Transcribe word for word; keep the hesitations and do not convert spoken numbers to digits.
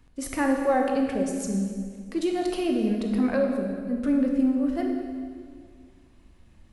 This kind of work interests me. Could you not cable him to come over and bring the thing with him?